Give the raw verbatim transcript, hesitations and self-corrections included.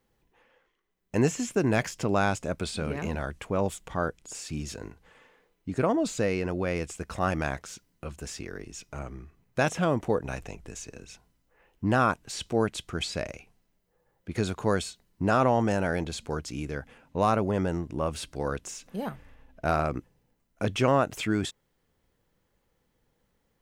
And this is the next to last episode yeah. in our twelve-part season. You could almost say, in a way, it's the climax of the series. Um, that's how important I think this is. Not sports per se. Because, of course, not all men are into sports either. A lot of women love sports. Yeah. Um, a jaunt through